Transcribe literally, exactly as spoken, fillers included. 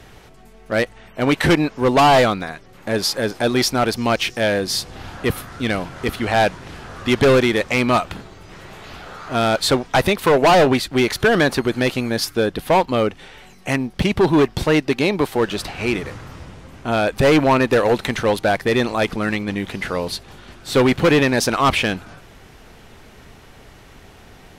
right? And we couldn't rely on that, as, as at least not as much as if, you know, if you had the ability to aim up. Uh, so I think for a while we, we experimented with making this the default mode, and people who had played the game before just hated it. Uh, they wanted their old controls back. They didn't like learning the new controls. So we put it in as an option.